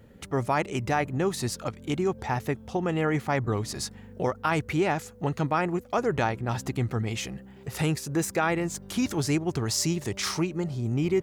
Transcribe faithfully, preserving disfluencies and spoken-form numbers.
to provide a diagnosis of idiopathic pulmonary fibrosis, or I P F, when combined with other diagnostic information. Thanks to this guidance, Keith was able to receive the treatment he needed